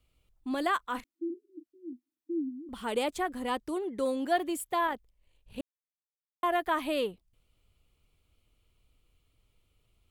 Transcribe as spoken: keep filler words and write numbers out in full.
मला आश्चर्य वाटतं की या भाड्याच्या घरातून डोंगर दिसतात. हे आहे.